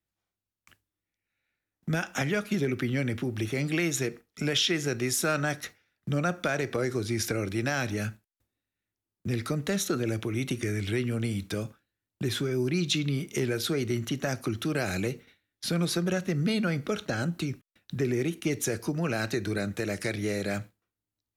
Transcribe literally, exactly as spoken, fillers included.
Ma agli occhi dell'opinione pubblica inglese l'ascesa di Sunak non appare poi così straordinaria. Nel contesto della politica del Regno Unito, le sue origini e la sua identità culturale sono sembrate meno importanti delle ricchezze accumulate durante la carriera.